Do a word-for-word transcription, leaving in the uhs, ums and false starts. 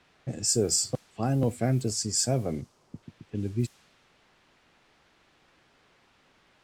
It says Final Fantasy seven television.